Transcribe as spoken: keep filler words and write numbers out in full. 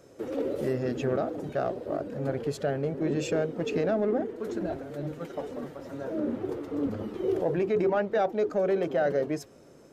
ये है जोड़ा, क्या बात है। नर की स्टैंडिंग पोजीशन कुछ कहना बोल में कुछ नहीं, पब्लिक की डिमांड पे आपने खौरे लेके आ गए बीस